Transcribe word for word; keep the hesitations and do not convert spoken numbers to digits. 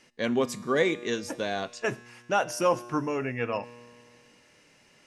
And what's great is that... Not self-promoting at all.